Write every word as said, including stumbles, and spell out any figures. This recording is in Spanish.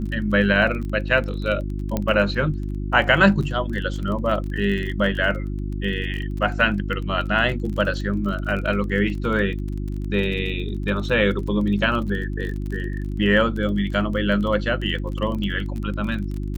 en bailar bachata, o sea, comparación, acá la escuchamos y la sonamos ba- eh, bailar eh, bastante, pero no, nada en comparación a, a- a lo que he visto de, de, de, no sé, de grupos dominicanos, de, de, de videos de dominicanos bailando bachata y es otro nivel completamente.